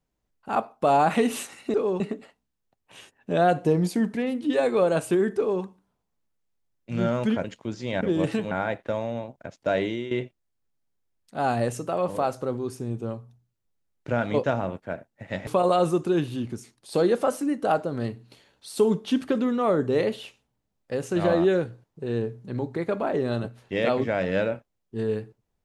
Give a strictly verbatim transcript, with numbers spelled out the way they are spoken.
Rapaz, eu até me surpreendi agora, acertou. De Não, cara, de cozinhar. Eu gosto muito. primeira. Ah, então, essa daí, Ah, essa tava ó, fácil pra você então. pra mim Ó, tava, cara. vou falar as outras dicas. Só ia facilitar também. Sou típica do Nordeste. Essa já Ó, ia. É, é moqueca baiana. Da, queca o- já era. é.